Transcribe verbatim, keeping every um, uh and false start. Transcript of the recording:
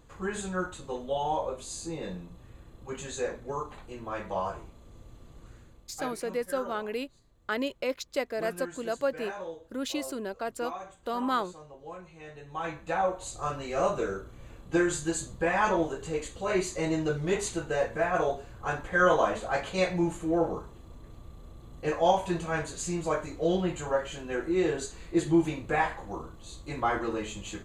prisoner to the law of sin, which is at work in my body. संसदेचो वांगडी आनी एक्सचेकराचो कुलपती ऋषी सुनकाचो तो मांव. There's this battle that takes place, and in the midst of that battle, I'm paralyzed. I can't move forward. And oftentimes it seems like the only direction there is is moving backwards in my relationship